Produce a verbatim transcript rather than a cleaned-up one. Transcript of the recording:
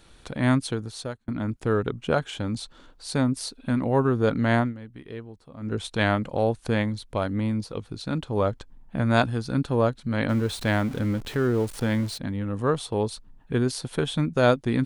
to answer the second and third objections, since, in order that man may be able to understand all things by means of his intellect, and that his intellect may understand immaterial things and universals, it is sufficient that the